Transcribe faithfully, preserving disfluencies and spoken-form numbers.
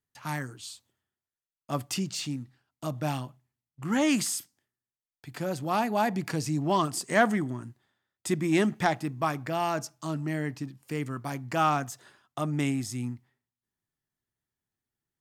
tires of teaching about grace. Because why? Why? Because he wants everyone to be impacted by God's unmerited favor, by God's amazing